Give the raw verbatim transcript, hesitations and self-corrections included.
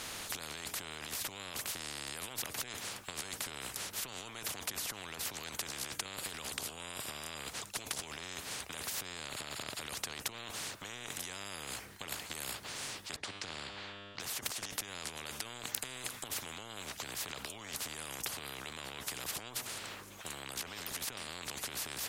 avec euh, l'histoire qui avance après, avec euh, sans remettre en question la souveraineté des États et leur droit à euh, contrôler l'accès à, à leur territoire. Mais il y a, euh, voilà, il y a, il y a toute un, la subtilité à avoir là-dedans. Et en ce moment, vous connaissez la brouille qu'il y a entre le Maroc et la France. On n'a jamais vécu ça, hein, donc c'est,